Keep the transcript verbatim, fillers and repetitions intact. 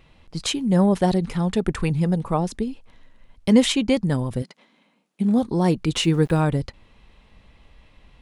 Did she know of that encounter between him and Crosby? And if she did know of it, in what light did she regard it?